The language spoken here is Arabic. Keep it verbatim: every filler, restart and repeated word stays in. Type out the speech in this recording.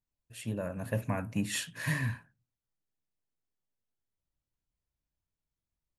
اشيلها، انا خايف ما اعديش.